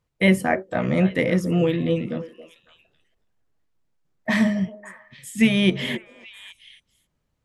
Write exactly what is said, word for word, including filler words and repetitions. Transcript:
Exactamente, es muy lindo. Sí,